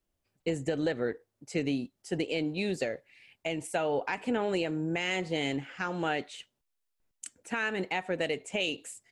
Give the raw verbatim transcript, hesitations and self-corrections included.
is delivered to the, to the end user. And so I can only imagine how much time and effort that it takes